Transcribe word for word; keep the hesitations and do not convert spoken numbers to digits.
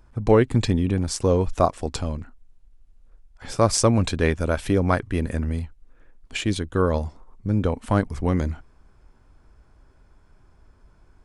The boy continued in a slow, thoughtful tone. I saw someone today that I feel might be an enemy. But she's a girl. Men don't fight with women.